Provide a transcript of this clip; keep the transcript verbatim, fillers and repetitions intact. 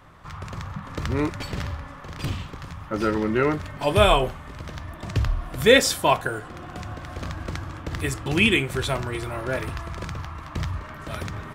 How's everyone doing? Although, this fucker is bleeding for some reason already.